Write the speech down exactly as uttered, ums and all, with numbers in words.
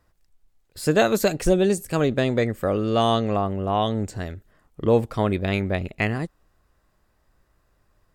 So that was because I've been listening to Comedy Bang Bang for a long, long, long time. Love Comedy Bang Bang, and I